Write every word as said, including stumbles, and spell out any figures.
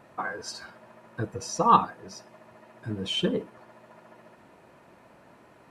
at the size and the shape